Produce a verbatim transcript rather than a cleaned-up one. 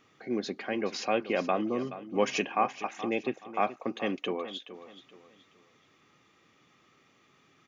Walking with a kind of sulky abandon, watched it half-fascinated, half-contemptuous.